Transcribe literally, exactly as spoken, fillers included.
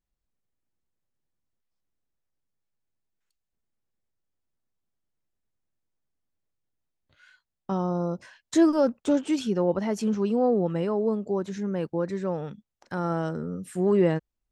呃，这个就是具体的我不太清楚，因为我没有问过，就是美国这种呃服务员。